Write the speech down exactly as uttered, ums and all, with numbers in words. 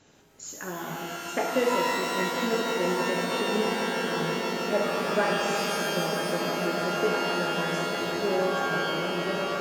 uh, sectors that is include that you can actually um, advise your, your, your, your, your, your, your, your, your, your,